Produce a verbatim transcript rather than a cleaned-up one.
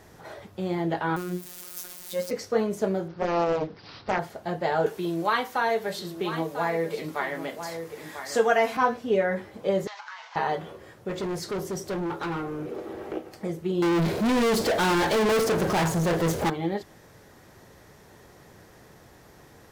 and um, just explain some of the stuff about being Wi-Fi versus being Wi-Fi a wired environment. A wired environment. So what I have here is an iPad, which in the school system um, is being used uh, in most of the classes at this point. And it's